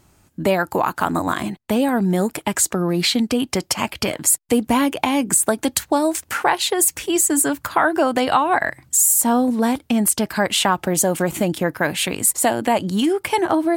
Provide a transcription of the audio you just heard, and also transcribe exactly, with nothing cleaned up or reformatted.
their guac on the line. They are milk expiration date detectives. They bag eggs like the twelve precious pieces of cargo they are. So let Instacart shoppers overthink your groceries so that you can overthink